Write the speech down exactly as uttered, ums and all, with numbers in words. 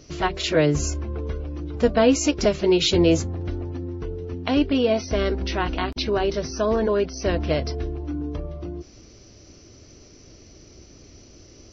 manufacturers. The basic definition is A B S amp track actuator solenoid circuit.